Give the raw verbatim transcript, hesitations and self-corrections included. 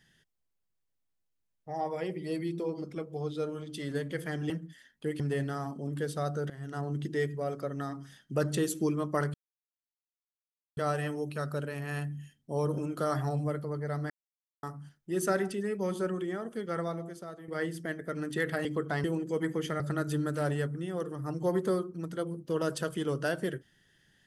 हाँ भाई, ये भी तो मतलब बहुत जरूरी चीज है कि फैमिली, क्योंकि देना, उनके साथ रहना, उनकी देखभाल करना, बच्चे स्कूल में पढ़ के आ रहे हैं वो क्या कर रहे हैं, और उनका होमवर्क वगैरह में, ये सारी चीजें बहुत जरूरी हैं। और फिर घर वालों के साथ भी भाई स्पेंड करना चाहिए टाइम को, टाइम उनको भी खुश रखना जिम्मेदारी है अपनी, और हमको भी तो मतलब थोड़ा अच्छा फील होता है फिर।